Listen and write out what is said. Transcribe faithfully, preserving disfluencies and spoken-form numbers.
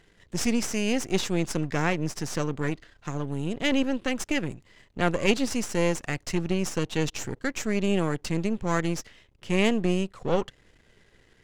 The C D C is issuing some guidance to celebrate Halloween and even Thanksgiving. Now, the agency says activities such as trick-or-treating or attending parties can be, quote,